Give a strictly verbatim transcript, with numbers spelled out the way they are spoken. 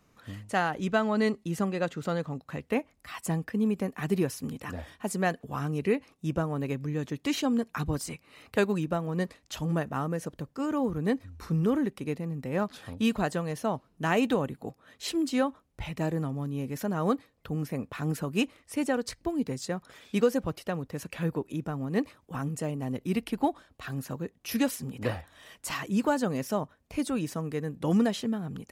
음. 자, 이방원은 이성계가 조선을 건국할 때 가장 큰 힘이 된 아들이었습니다. 네. 하지만 왕위를 이방원에게 물려줄 뜻이 없는 아버지. 결국 이방원은 정말 마음에서부터 끓어오르는 분노를 느끼게 되는데요. 참. 이 과정에서 나이도 어리고 심지어 배다른 어머니에게서 나온 동생 방석이 세자로 책봉이 되죠. 이것에 버티다 못해서 결국 이방원은 왕자의 난을 일으키고 방석을 죽였습니다. 네. 자, 이 과정에서 태조 이성계는 너무나 실망합니다.